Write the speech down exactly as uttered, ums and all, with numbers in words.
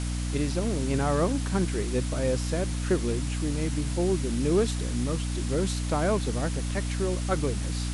It is only in our own country that by a sad privilege we may behold the newest and most diverse styles of architectural ugliness